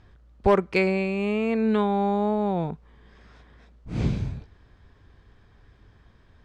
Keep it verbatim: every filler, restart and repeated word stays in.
¿Por qué no?